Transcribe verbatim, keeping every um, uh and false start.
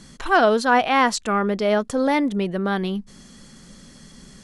Suppose I asked Armadale to lend me the money.